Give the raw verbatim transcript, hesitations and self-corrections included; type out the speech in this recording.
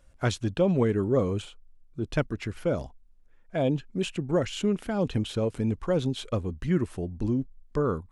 As the dumbwaiter rose, the temperature fell, and Mister Brush soon found himself in the presence of a beautiful blue berg.